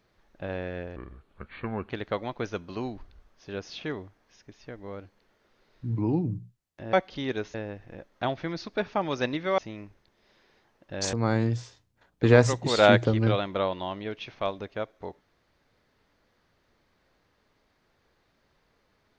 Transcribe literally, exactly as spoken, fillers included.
É, Como é que chama? aquele que é alguma coisa Blue. Você já assistiu? Esqueci agora. Blue? É Akira. É, é, é um filme super famoso, é nível assim. Isso, mas eu Eu já vou procurar assisti aqui pra também. lembrar o nome e eu te falo daqui a pouco.